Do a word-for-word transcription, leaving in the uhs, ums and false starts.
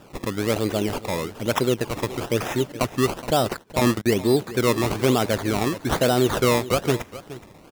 pod zarządzania szkoły. A dlaczego tak po prostu kwestii? Jest tak on biegu, który od nas wymaga zmian i staramy się rosnąć